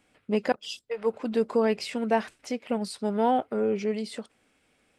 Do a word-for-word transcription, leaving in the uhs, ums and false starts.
Mais comme je fais beaucoup de corrections d'articles en ce moment, euh, je lis surtout.